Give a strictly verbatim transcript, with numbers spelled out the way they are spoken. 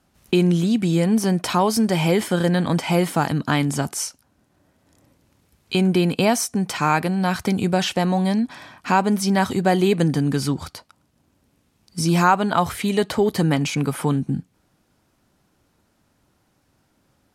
In Libyen sind tausende Helferinnen und Helfer im Einsatz. In den ersten Tagen nach den Überschwemmungen haben sie nach Überlebenden gesucht. Sie haben auch viele tote Menschen gefunden.